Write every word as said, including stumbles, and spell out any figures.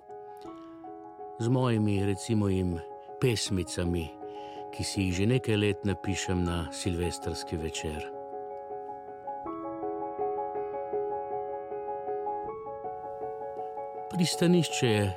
Z mojimi, recimo jim, pesmicami, ki si jih že nekaj let napišem na silvestrski večer. Pristanišče je